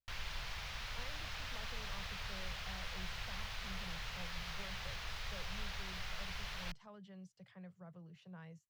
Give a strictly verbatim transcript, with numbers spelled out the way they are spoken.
I'm the chief marketing officer at a SaaS company called Worth It that uses artificial intelligence to kind of revolutionize